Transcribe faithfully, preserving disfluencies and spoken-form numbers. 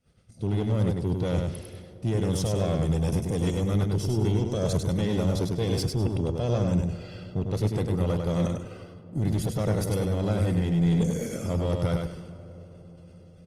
Tuliko mainittua tämä tiedon salaaminen, eli on annettu suuri lupaus, että meillä on siis teille se puuttuva palanen, mutta sitten kun aletaan yritystä tarkastelemaan lähemmin, niin havaitaan,